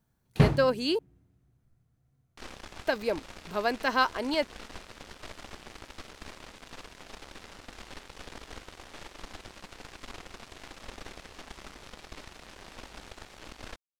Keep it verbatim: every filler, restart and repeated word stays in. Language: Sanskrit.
यतोहि तव्यं भवन्तः अन्यत्